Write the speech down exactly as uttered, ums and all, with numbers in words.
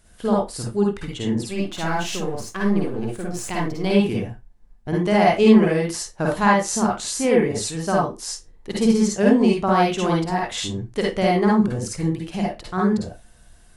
Flocks of wood pigeons reach our shores annually from Scandinavia, and their inroads have had such serious results that it is only by joint action that their numbers can be kept under.